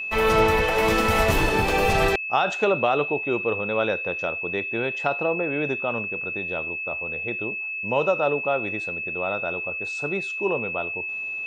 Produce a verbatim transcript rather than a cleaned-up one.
आजकल बालकों के ऊपर होने वाले अत्याचार को देखते हुए छात्राओं में विविध कानून के प्रति जागरूकता होने हेतु मौदा तालुका विधि समिति द्वारा तालुका के सभी स्कूलों में बालकों